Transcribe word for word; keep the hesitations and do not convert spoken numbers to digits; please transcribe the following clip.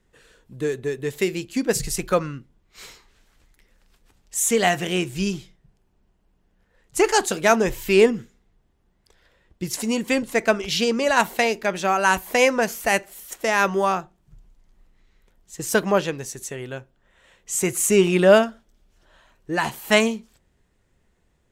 de, de, de faits vécus parce que c'est comme... C'est la vraie vie. Tu sais, quand tu regardes un film, puis tu finis le film, tu fais comme, j'ai aimé la fin, comme genre, la fin me satisfait à moi. C'est ça que moi j'aime de cette série-là. Cette série-là, la fin,